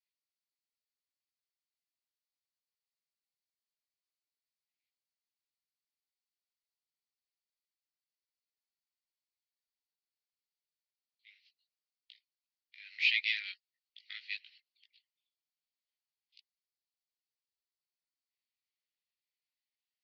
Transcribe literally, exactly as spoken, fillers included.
Não cheguei a, a ver, não.